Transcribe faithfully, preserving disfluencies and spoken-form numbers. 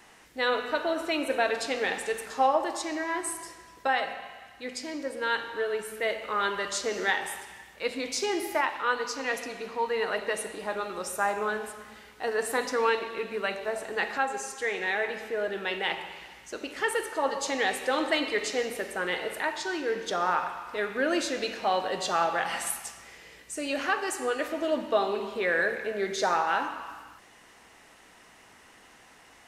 Now, a couple of things about a chin rest. It's called a chin rest, but your chin does not really sit on the chin rest. If your chin sat on the chin rest, you'd be holding it like this if you had one of those side ones. As a center one, it would be like this, and that causes strain. I already feel it in my neck. So because it's called a chin rest, don't think your chin sits on it. It's actually your jaw. It really should be called a jaw rest. So you have this wonderful little bone here in your jaw.